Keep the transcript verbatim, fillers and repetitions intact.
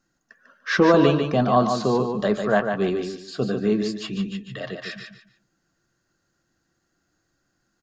Shoveling can also diffract waves, so the waves change direction.